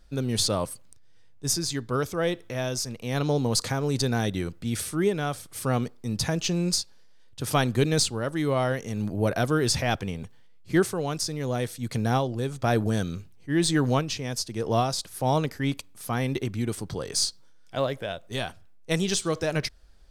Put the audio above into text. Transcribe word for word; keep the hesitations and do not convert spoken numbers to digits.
them yourself. This is your birthright as an animal most commonly denied you. Be free enough from intentions to find goodness wherever you are in whatever is happening. Here for once in your life, you can now live by whim. Here's your one chance to get lost, fall in a creek, find a beautiful place. I like that. Yeah. And he just wrote that in a... Tr-